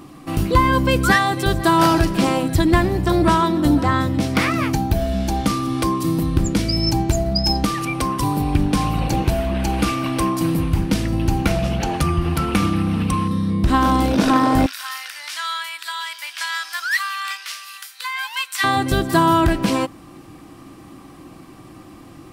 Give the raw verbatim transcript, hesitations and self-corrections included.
แล้วไปเจอเจ้าจระเข้เท่านั้นต้องร้องดังๆพายพายพายเรือน้อยลอยไปตามลำธารแล้วไปเจอเจ้าจระเข้